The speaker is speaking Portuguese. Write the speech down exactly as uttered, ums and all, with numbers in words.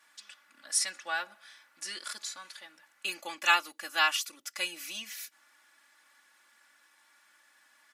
acentuado de redução de renda. Encontrado o cadastro de quem vive